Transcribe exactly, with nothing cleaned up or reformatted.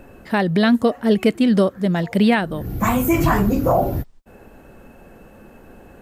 Hal Blanco, al que tildó de malcriado. Parece changuito.